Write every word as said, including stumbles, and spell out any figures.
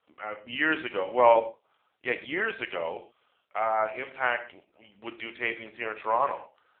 uh, years ago, well, yeah, years ago, uh, Impact would do tapings here in Toronto.